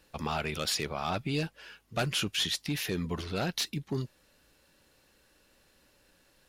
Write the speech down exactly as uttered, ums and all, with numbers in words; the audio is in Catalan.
La mare i la seva àvia van subsistir fent brodats i punters.